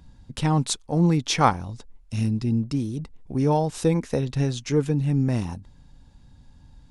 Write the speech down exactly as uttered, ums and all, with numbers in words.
Count's only child, and indeed we all think that it has driven him mad.